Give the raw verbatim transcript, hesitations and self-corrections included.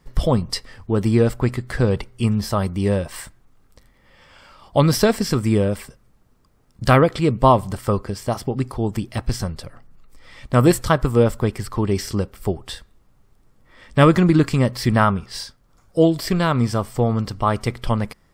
point where the earthquake occurred inside the Earth. On the surface of the Earth, directly above the focus, that's what we call the epicenter. Now this type of earthquake is called a slip fault. Now we're going to be looking at tsunamis. All tsunamis are formed by tectonic